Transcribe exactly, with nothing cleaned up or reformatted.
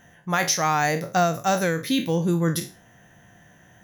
my tribe of other people who were do-